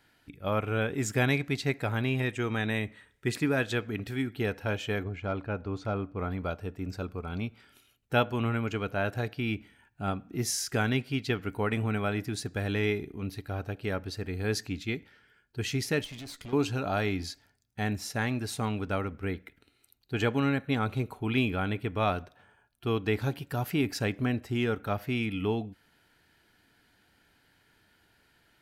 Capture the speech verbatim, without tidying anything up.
और इस गाने के पीछे एक कहानी है जो मैंने पिछली बार जब इंटरव्यू किया था श्रेया घोषाल का, दो साल पुरानी बात है, तीन साल पुरानी, तब उन्होंने मुझे बताया था कि इस गाने की जब रिकॉर्डिंग होने वाली थी उससे पहले उनसे कहा था कि आप इसे रिहर्स कीजिए. तो she said she just close her eyes and sang the song without a break. तो जब उन्होंने अपनी आंखें खोली गाने के बाद तो देखा कि काफ़ी एक्साइटमेंट थी और काफ़ी लोग